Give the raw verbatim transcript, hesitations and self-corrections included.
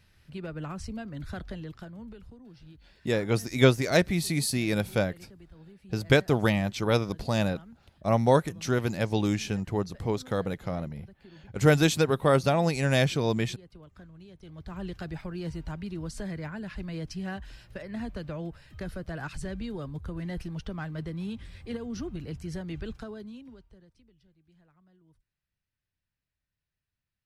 Yeah, it goes, it goes, the I P C C, in effect, has bet the ranch, or rather the planet, on a market-driven evolution towards a post-carbon economy, a transition that requires not only international emission المتعلقة بحرية التعبير والسهر على حمايتها، فإنها تدعو كافة الأحزاب ومكونات المجتمع المدني إلى وجوب الالتزام بالقوانين والتراتيب الجاري بها العمل.